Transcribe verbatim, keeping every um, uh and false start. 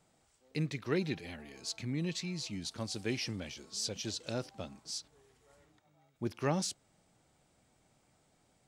In degraded areas, communities use conservation measures such as earth bunds. With grass